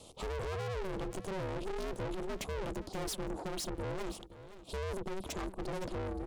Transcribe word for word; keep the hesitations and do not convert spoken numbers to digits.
He noted that the American average of the tour of the place where the course had been left, here the bike track would lead home.